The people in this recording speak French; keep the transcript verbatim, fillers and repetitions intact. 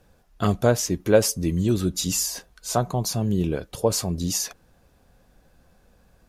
Impasse et Place des Myosotis, cinquante-cinq mille trois cent dix